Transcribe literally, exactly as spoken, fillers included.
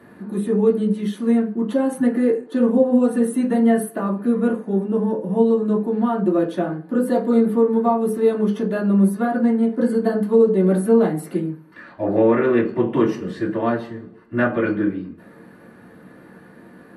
яку сьогодні дійшли учасники чергового засідання Ставки Верховного Головнокомандувача. Про це поінформував у своєму щоденному зверненні президент Володимир Зеленський. Обговорили поточну ситуацію на передовій.